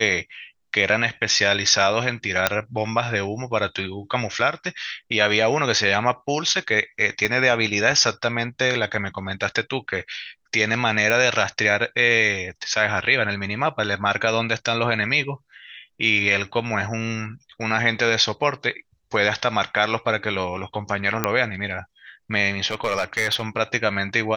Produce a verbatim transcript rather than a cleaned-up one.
que, que eran especializados en tirar bombas de humo para tú camuflarte. Y había uno que se llama Pulse, que eh, tiene de habilidad exactamente la que me comentaste tú, que tiene manera de rastrear, eh, sabes, arriba en el minimapa, le marca dónde están los enemigos y él como es un, un agente de soporte, puede hasta marcarlos para que lo- los compañeros lo vean. Y mira, me hizo acordar que son prácticamente iguales